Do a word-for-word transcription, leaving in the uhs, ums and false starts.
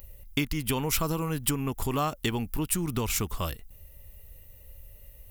এটি জনসাধারণের জন্য খোলা এবং প্রচুর দর্শক হয়।